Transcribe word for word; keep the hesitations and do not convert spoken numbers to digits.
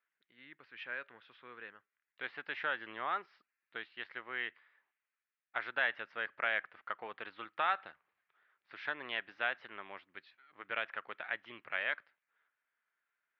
и посвящаю этому все свое время. То есть это еще один нюанс. То есть если вы ожидаете от своих проектов какого-то результата, совершенно не обязательно, может быть, выбирать какой-то один проект,